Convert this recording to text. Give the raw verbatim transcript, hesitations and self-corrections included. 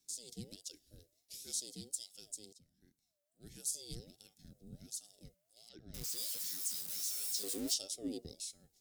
是一天没讲话，还是一天解放自己讲话？我还是有一点跑步，而且也不爱玩，所以他只能是几乎写出一本书。